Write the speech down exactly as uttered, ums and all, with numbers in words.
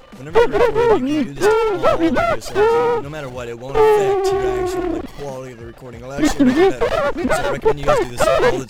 Whenever you're recording, you can do this to all audio sounds. No matter what, it won't affect your actual like, quality of the recording. It'll actually make it better. So I recommend you guys do this all the time.